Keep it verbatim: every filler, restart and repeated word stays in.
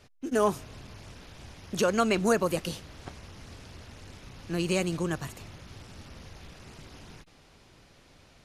No. Yo no me muevo de aquí. No iré a ninguna parte.